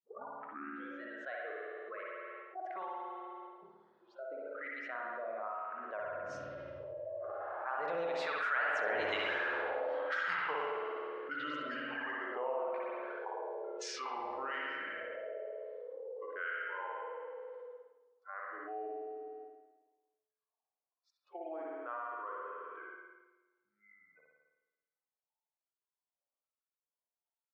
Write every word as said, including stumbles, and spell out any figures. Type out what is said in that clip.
He said it's like, wait, that's cool. There's nothing but creepy sound going on in the darkness. Wow, they don't even show credits or anything. They just leave you in the dark. It's so crazy. Okay, well, time to load. It's totally not the right thing to do.